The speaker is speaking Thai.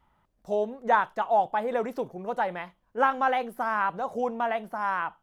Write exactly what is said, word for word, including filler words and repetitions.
ผมอยากจะออกไปให้เร็วที่สุดคุณเข้าใจไหมรังแมลงสาบนะคุณแมลงสาบ